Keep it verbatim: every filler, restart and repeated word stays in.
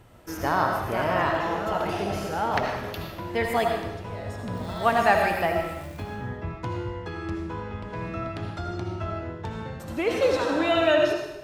Stuff, yeah. Oh, I think so. There's like one of everything. This is really, really